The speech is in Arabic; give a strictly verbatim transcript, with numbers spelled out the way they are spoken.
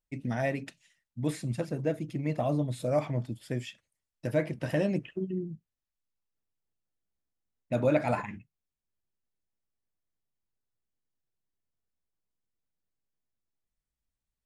معارك. بص المسلسل ده فيه كميه عظمه الصراحه ما بتتوصفش. انت فاكر؟ تخيل ان كل. طب بقول لك على حاجه.